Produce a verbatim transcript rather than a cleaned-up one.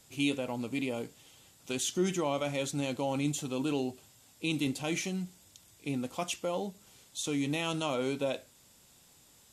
hear that on the video. The screwdriver has now gone into the little indentation in the clutch bell, so you now know that